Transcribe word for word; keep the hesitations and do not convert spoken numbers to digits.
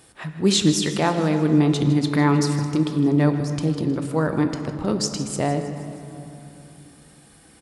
I wish Mister Galloway would mention his grounds for thinking the note was taken before it went to the post, he said.